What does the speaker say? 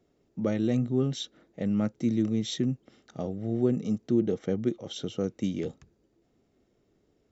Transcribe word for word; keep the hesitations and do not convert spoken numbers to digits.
bilinguals and multilingualism are woven into the fabric of society here